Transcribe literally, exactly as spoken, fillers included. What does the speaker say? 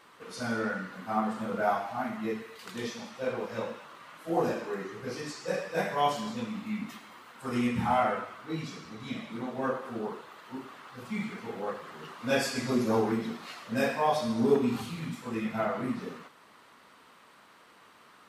that the Senator and Congress know about, trying to get additional federal help for that bridge, because it's that, that crossing is going to be huge for the entire region. Again, we don't work for the future is what we're working for, and that includes the whole region. And that crossing will be huge for the entire region.